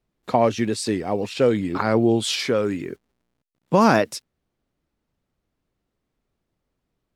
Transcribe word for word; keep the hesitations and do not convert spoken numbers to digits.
cause you to see. I will show you. I will show you. But